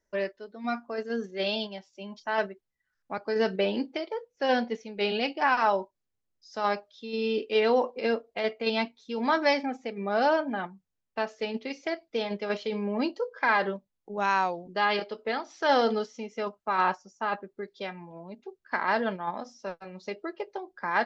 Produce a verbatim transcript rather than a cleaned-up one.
É tudo uma coisa zen, assim, sabe? Uma coisa bem interessante, assim, bem legal. Só que eu, eu é, tenho aqui uma vez na semana, tá cento e setenta. Eu achei muito caro. Uau! Daí eu tô pensando, assim, se eu faço, sabe? Porque é muito caro, nossa. Não sei por que tão caro.